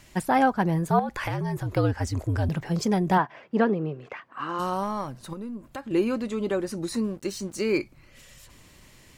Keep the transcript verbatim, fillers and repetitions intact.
쌓여가면서 다양한 성격을 가진 공간으로 변신한다. 이런 의미입니다. 아, 저는 딱 레이어드 존이라 그래서 무슨 뜻인지